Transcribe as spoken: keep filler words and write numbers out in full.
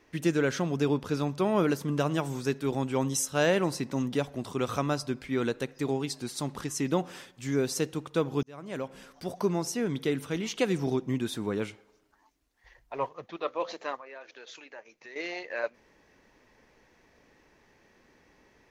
Député de la Chambre des représentants, la semaine dernière vous vous êtes rendu en Israël en ces temps de guerre contre le Hamas depuis l'attaque terroriste sans précédent du sept octobre dernier. Alors pour commencer, Michael Freilich, qu'avez-vous retenu de ce voyage ? Alors tout d'abord, c'était un voyage de solidarité. Euh...